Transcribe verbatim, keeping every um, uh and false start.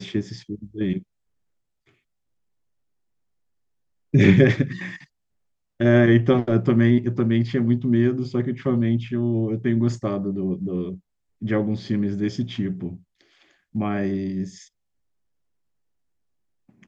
assistir esses filmes aí. É, então, eu também, eu também tinha muito medo, só que ultimamente eu, eu tenho gostado do, do- de alguns filmes desse tipo. Mas,